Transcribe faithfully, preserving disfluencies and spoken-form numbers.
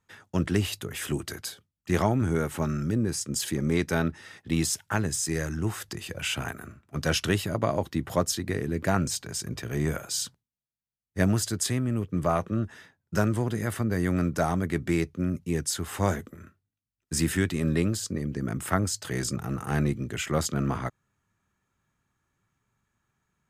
und lichtdurchflutet. Die Raumhöhe von mindestens vier Metern ließ alles sehr luftig erscheinen, unterstrich aber auch die protzige Eleganz des Interieurs. Er musste zehn Minuten warten, dann wurde er von der jungen Dame gebeten, ihr zu folgen. Sie führte ihn links neben dem Empfangstresen an einigen geschlossenen Mahagoni